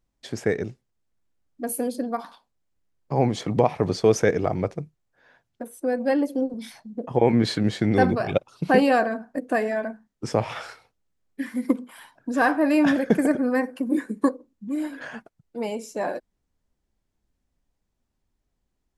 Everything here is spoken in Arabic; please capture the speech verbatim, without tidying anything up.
في سائل. بس مش البحر. هو مش البحر بس هو سائل عامة. بس ما تبلش من البحر. هو مش مش النونو، طب لا. طيارة، الطيارة. صح. مش عارفة ليه مركزة في المركب. ماشي.